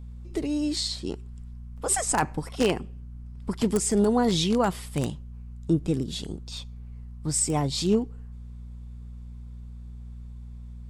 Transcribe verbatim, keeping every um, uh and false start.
triste. Você sabe por quê? Porque você não agiu a fé inteligente. Você agiu